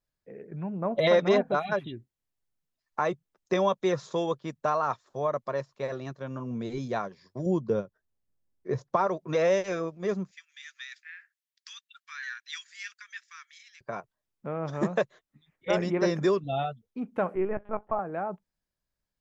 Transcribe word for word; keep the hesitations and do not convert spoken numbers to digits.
É, não, não, É não faz verdade. sentido. Aí tem uma pessoa que tá lá fora, parece que ela entra no meio e ajuda. Eles param, é, o mesmo filme mesmo, é todo atrapalhado. E eu vi ele com a minha família, cara. Aham. Ele Ah, não e ele é, entendeu nada. então, ele é atrapalhado